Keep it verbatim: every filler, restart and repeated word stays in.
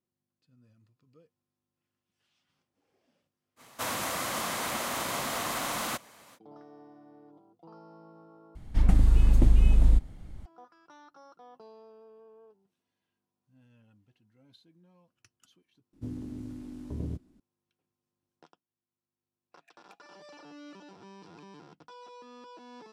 Turn the amp up a bit. Uh, bit of dry signal. Switch the.